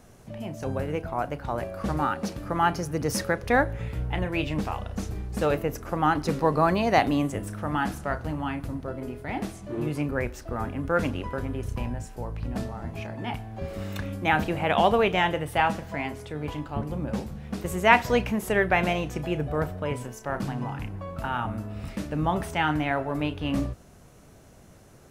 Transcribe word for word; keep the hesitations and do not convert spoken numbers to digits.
Okay, and so what do they call it? They call it Cremant. Cremant is the descriptor, and the region follows. So if it's Cremant de Bourgogne, that means it's Cremant sparkling wine from Burgundy, France, mm. using grapes grown in Burgundy. Burgundy is famous for Pinot Noir and Chardonnay. Now, if you head all the way down to the south of France to a region called Limoux, this is actually considered by many to be the birthplace of sparkling wine. Um, the monks down there were making